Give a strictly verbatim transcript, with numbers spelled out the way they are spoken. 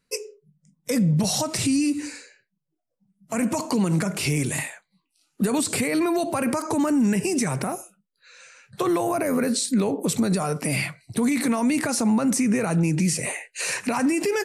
एक बहुत ही परिपक्व मन का खेल है। जब उस खेल में वो परिपक्व मन नहीं जाता तो लोअर एवरेज लोग उसमें जाते हैं, क्योंकि इकोनॉमी का संबंध सीधे राजनीति से है। राजनीति में